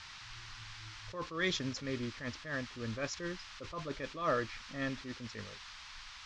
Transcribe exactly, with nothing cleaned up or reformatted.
Corporations may be transparent to investors, the public at large, and to consumers.